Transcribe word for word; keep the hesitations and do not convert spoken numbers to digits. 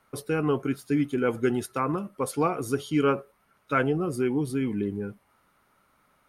Постоянного представителя Афганистана посла Захира Танина за его заявление.